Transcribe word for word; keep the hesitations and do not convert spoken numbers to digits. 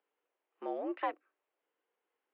Morgengrim.